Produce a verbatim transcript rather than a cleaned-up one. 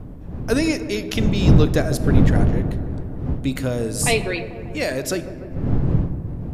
I think it, it can be looked at as pretty tragic because... I agree. Yeah, it's like...